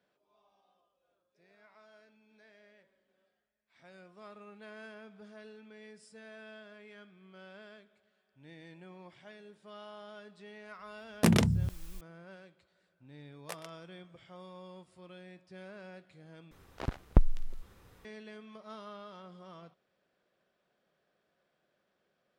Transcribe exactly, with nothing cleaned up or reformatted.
عني حضرنا بهالمسا يمك ننوح الفاجعة سمك نوار بحفرتك هم المآهات